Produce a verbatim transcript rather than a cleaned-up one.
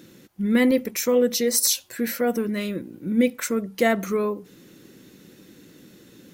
Many petrologists prefer the name "microgabbro".